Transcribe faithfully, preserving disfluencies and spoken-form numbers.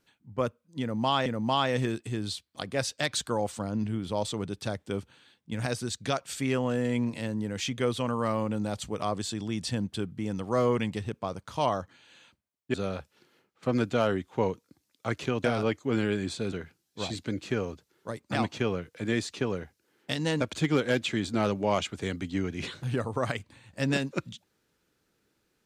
But, you know, Maya, you know, Maya, his, his, I guess, ex-girlfriend, who's also a detective, you know, has this gut feeling, and, you know, she goes on her own, and that's what obviously leads him to be in the road and get hit by the car. Uh, from the diary, quote, I killed her. Uh, like when he says her, right. She's been killed. Right. I'm now, a killer, an ace killer. And then that particular entry is not awash with ambiguity. Yeah, right. And then